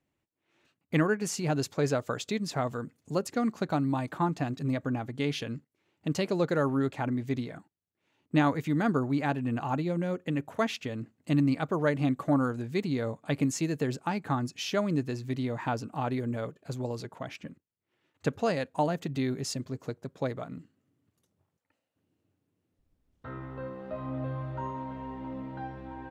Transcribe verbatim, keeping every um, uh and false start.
In order to see how this plays out for our students, however, let's go and click on My Content in the upper navigation and take a look at our Roo Academy video. Now, if you remember, we added an audio note and a question, and in the upper right-hand corner of the video, I can see that there's icons showing that this video has an audio note as well as a question. To play it, all I have to do is simply click the play button.